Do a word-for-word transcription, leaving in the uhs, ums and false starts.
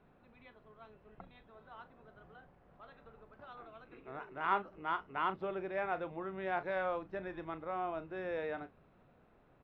நான் நான் சொல்லுகிறேன், அது முழுமையாக உச்சநீதிமன்றம் வந்து எனக்கு